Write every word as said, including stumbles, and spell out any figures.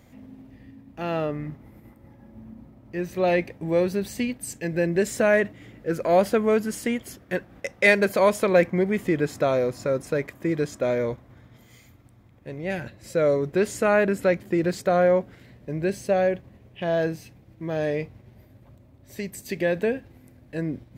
um, is like rows of seats, and then this side is also rows of seats, and and it's also like movie theater style, so it's like theater style. And yeah, so this side is like theater style, and this side has my seats together, and